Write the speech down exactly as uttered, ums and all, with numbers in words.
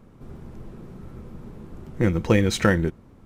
And the plane is stranded.